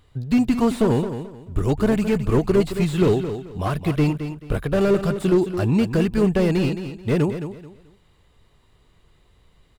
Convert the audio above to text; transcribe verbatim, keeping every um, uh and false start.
దీంటి కోసం బ్రోకర్ అడిగే brokerage ఫీజులో marketing, ప్రకటనల ఖర్చులు అన్నీ కలిపి ఉంటాయని నేను